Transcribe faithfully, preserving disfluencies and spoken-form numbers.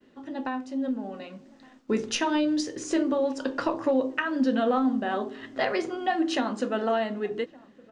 Up and about in the morning. With chimes, cymbals, a cockerel and an alarm bell, there is no chance of a lion with this.